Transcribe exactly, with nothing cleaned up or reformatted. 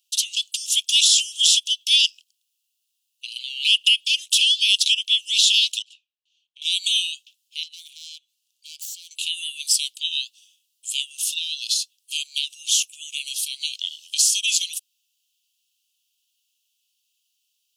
So what perfectly serviceable bin? Uh, they better tell me it's going to be recycled. I know. I mean, uh, not from Carrier and Saint Paul. They were flawless. They never screwed anything up. The city's going to